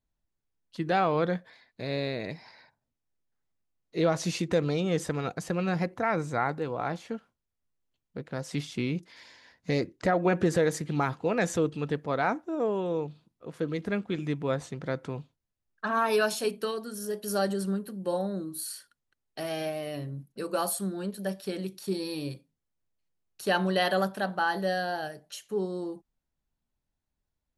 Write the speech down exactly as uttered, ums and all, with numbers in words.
Que da hora. É, eu assisti também a semana, a semana retrasada, eu acho. Foi que eu assisti. É, tem algum episódio assim que marcou nessa última temporada? Ou, ou foi bem tranquilo de boa assim pra tu? Ah, eu achei todos os episódios muito bons. É, eu gosto muito daquele que, que a mulher ela trabalha, tipo,